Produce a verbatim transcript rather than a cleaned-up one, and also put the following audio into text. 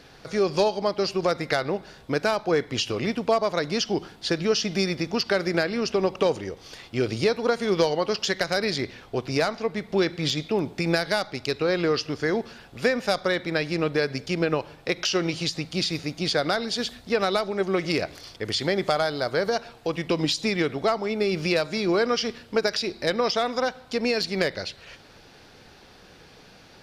Δόγματος του Βατικανού μετά από επιστολή του Πάπα Φραγκίσκου σε δύο συντηρητικούς καρδιναλίους τον Οκτώβριο. Η οδηγία του Γραφείου Δόγματος ξεκαθαρίζει ότι οι άνθρωποι που επιζητούν την αγάπη και το έλεος του Θεού δεν θα πρέπει να γίνονται αντικείμενο εξονυχιστικής ηθικής ανάλυσης για να λάβουν ευλογία. Επισημαίνει παράλληλα βέβαια ότι το μυστήριο του γάμου είναι η διαβίου ένωση μεταξύ ενός άνδρα και μιας γυναίκας.